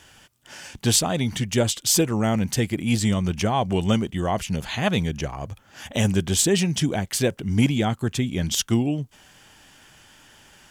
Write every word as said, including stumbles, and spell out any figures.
Deciding to just sit around and take it easy on the job will limit your option of having a job, and the decision to accept mediocrity in school